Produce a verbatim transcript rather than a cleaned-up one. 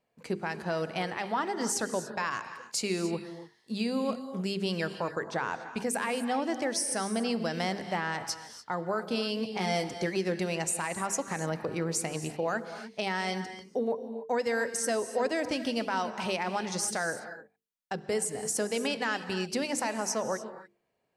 coupon code. And I wanted to circle back to you leaving your corporate job, because I know that there's so many women that are working and they're either doing a side hustle, kind of like what you were saying before, and or, or they're so or they're thinking about, hey, I want to just start a business. So they may not be doing a side hustle or